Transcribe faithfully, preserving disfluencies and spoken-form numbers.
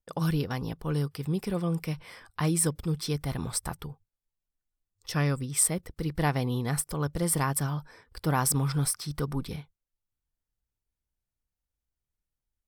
ohrievanie polievky v mikrovlnke a izopnutie termostatu. Čajový set, pripravený na stole, prezrádzal, ktorá z možností to bude.